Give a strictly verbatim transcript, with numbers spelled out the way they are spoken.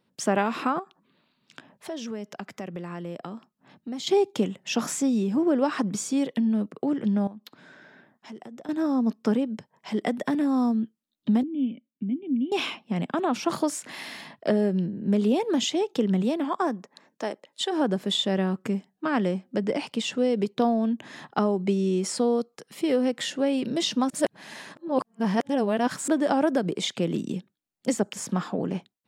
بصراحة فجوات أكتر بالعلاقة، مشاكل شخصية. هو الواحد بصير إنه بقول إنه هالقد أنا مضطرب، هالقد أنا مني مني منيح، يعني أنا شخص مليان مشاكل مليان عقد. طيب شو هدف الشراكة؟ معليه بدي أحكي شوي بتون أو بصوت فيه هيك شوي مش مصر هذا ورخص، بدي أعرضها بإشكالية إذا بتسمحوا لي.